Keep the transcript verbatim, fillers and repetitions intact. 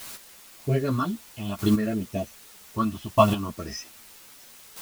Juega mal en la primera mitad, cuando su padre no aparece.